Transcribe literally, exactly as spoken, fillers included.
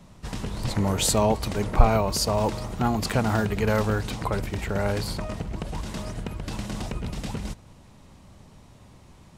Some more salt, a big pile of salt. That one's kind of hard to get over. It took quite a few tries.